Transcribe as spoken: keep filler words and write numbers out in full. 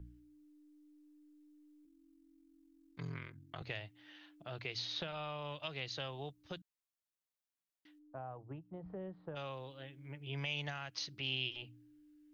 Mm, okay. Okay, so okay, so we'll put uh, weaknesses. So uh, you may not be